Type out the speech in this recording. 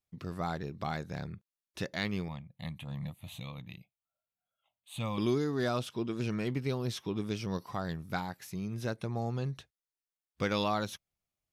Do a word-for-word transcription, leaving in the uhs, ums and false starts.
provided by them to anyone entering the facility. So Louis-Riel School Division may be the only school division requiring vaccines at the moment, but a lot of